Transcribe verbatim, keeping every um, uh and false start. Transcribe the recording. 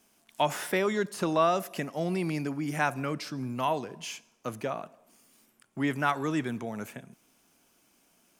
Our failure to love can only mean that we have no true knowledge of God. We have not really been born of him.